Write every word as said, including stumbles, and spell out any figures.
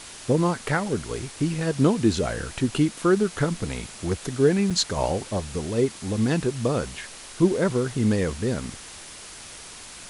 Though not cowardly, he had no desire to keep further company with the grinning skull of the late lamented Budge, whoever he may have been.